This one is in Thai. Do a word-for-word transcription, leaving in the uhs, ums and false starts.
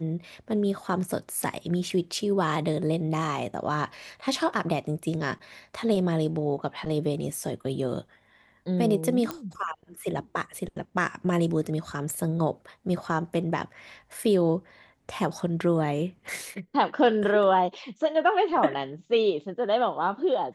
มันมีความสดใสมีชีวิตชีวาเดินเล่นได้แต่ว่าถ้าชอบอาบแดดจริงๆอ่ะทะเลมาริบูกับทะเลเวนิสสวยกว่าเยอะอืเวนิสจะมีคมวามศิลปะศิลปะมาริบูจะมีความสงบมีความเป็นแบบฟิลแถบคนรวย แถบคนรวยฉันจะต้องไปแถวนั้นสิฉันจะได้บอกว่าเผื่อ